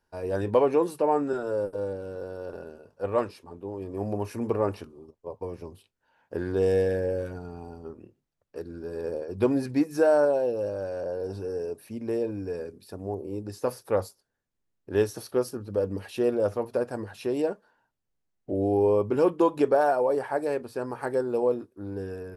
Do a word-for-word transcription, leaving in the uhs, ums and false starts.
يعني بابا جونز طبعا، آه، الرانش ما عندهم، يعني هم مشهورين بالرانش ال- بابا جونز. ال ال- الدومينيز بيتزا، آه، في اللي هي اللي بيسموها ايه، الستاف كراست، اللي هي الستاف كراست اللي بتبقى المحشيه، الاطراف بتاعتها محشيه، وبالهوت دوج بقى او اي حاجه، هي بس اهم حاجه اللي هو